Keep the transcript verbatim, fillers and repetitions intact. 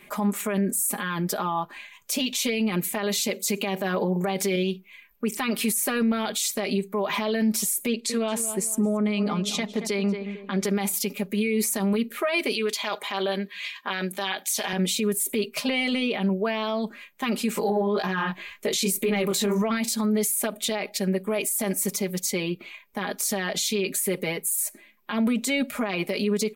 conference and our teaching and fellowship together already. We thank you so much that you've brought Helen to speak to us this morning on shepherding and domestic abuse. And we pray that you would help Helen, um, that um, she would speak clearly and well. Thank you for all uh, that she's been able to write on this subject and the great sensitivity that uh, she exhibits. And we do pray that you would